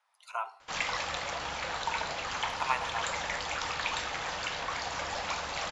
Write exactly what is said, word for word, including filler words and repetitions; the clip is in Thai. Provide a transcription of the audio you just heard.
ครับทำไมนะครับ